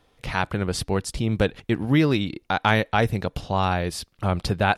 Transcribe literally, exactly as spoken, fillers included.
captain of a sports team, but it really, I, I think, applies um, to that